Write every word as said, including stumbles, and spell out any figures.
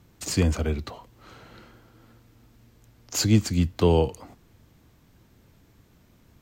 出演されると、次々と